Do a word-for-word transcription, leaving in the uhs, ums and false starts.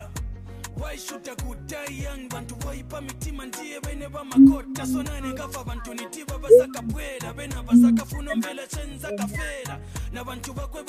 Waishuta kutayang bantu waipa mitima ndiye bene ba makota sonane gafa bantu nitiba basaka bwela bena basaka funo mbela chenza kafela na bantu bakwe